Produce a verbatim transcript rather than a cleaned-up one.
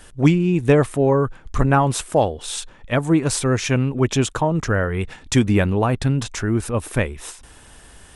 We, therefore, pronounce false every assertion which is contrary to the enlightened truth of faith.